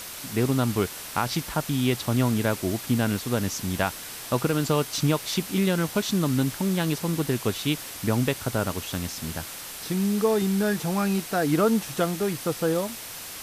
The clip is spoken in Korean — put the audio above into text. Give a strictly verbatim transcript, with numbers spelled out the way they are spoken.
내로남불 아시타비의 전형이라고 비난을 쏟아냈습니다. 어, 그러면서 징역 십일 년을 훨씬 넘는 형량이 선고될 것이 명백하다라고 주장했습니다. 증거인멸 정황이 있다, 이런 주장도 있었어요.